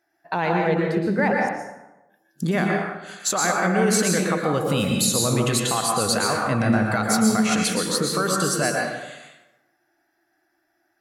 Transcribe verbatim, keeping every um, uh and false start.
I'm ready to progress. Yeah. So I, I'm noticing a couple of themes. So let me just toss those out, and then I've got some questions for you. So the first is that